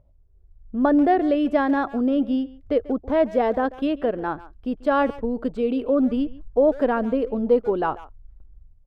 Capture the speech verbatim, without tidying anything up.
मंदर लेई जाना उ'नेंगी ते उत्थै जैदा केह् करना कि झाड़ फूक जेह्ड़ी होंदी ओह् करांदे उं'दे कोला